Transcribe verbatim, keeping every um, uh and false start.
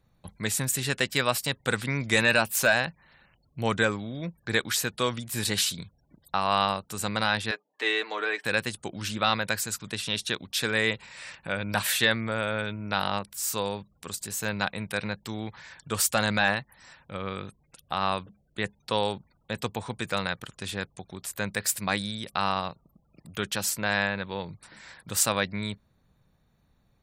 Myslím si, že teď je vlastně první generace modelů, kde už se to víc řeší. A to znamená, že ty modely, které teď používáme, tak se skutečně ještě učili na všem, na co prostě se na internetu dostaneme. A je to, je to pochopitelné, protože pokud ten text mají a dočasné nebo dosavadní